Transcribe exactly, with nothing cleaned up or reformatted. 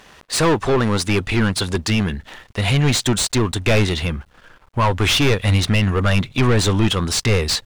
So appalling was the appearance of the demon that Henry stood still to gaze at him, while Bashir and his men remained irresolute on the stairs.